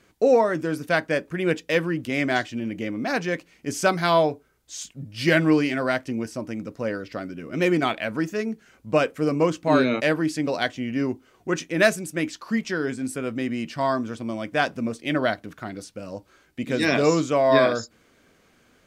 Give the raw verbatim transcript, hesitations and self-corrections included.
Or there's the fact that pretty much every game action in a game of Magic is somehow generally interacting with something the player is trying to do. And maybe not everything, but for the most part, yeah. every single action you do, which in essence makes creatures instead of maybe charms or something like that, the most interactive kind of spell, because yes. those are... Yes.